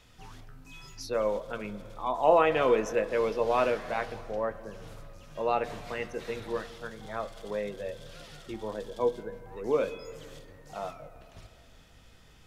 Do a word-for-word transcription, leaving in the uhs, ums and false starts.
So, I mean, all I know is that there was a lot of back and forth and a lot of complaints that things weren't turning out the way that people had hoped that they would. Uh,